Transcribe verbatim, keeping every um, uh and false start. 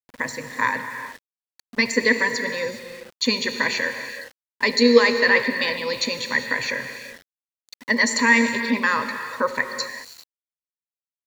pressing pad. Makes a difference when you change your pressure. I do like that I can manually change my pressure. And this time it came out perfect.